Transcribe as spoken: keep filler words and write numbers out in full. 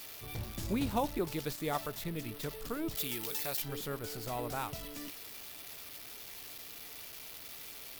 We hope you'll give us the opportunity to prove to you what customer service is all about.